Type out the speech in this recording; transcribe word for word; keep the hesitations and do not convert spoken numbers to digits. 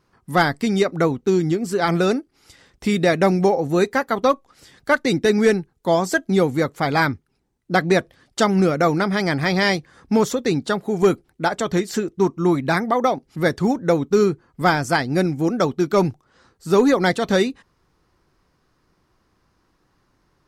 và kinh nghiệm đầu tư những dự án lớn, thì để đồng bộ với các cao tốc, các tỉnh Tây Nguyên có rất nhiều việc phải làm. Đặc biệt, trong nửa đầu năm hai nghìn không trăm hai mươi hai, một số tỉnh trong khu vực đã cho thấy sự tụt lùi đáng báo động về thu hút đầu tư và giải ngân vốn đầu tư công. Dấu hiệu này cho thấy